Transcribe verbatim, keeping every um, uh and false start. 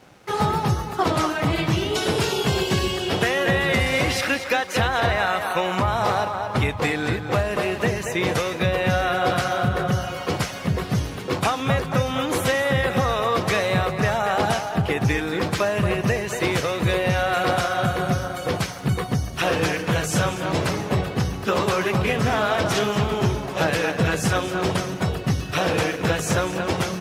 तेरे इश्क का छाया खुमार ये दिल परदेसी हो गया, हमें तुमसे हो गया प्यार के दिल परदेसी हो गया। हर कसम तोड़ के ना चूं, हर कसम हर कसम